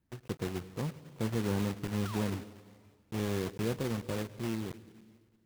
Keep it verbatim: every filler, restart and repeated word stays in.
que te gustó, fue que realmente muy bueno. Eh, te voy a preguntar si